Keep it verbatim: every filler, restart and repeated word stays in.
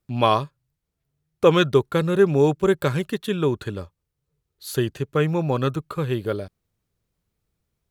ମା', ତମେ ଦୋକାନରେ ମୋ' ଉପରେ କାହିଁକି ଚିଲ୍ଲଉଥିଲ, ସେଇଥିପାଇଁ ମୋ' ମନଦୁଃଖ ହେଇଗଲା ।